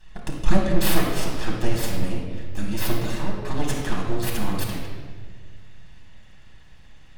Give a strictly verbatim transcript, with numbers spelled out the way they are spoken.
The Pope himself had this for me, though he said the whole political was exhausted.